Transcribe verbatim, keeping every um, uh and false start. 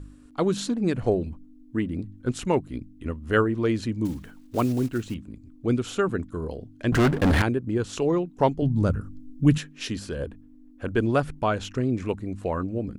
I was sitting at home, reading and smoking in a very lazy mood one winter's evening when the servant girl entered and handed me a soiled, crumpled letter, which, she said, had been left by a strange-looking foreign woman.